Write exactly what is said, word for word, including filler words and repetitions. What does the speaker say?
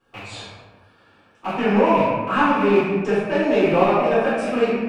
I've been wrong. I haven't been defending God. I've been effectively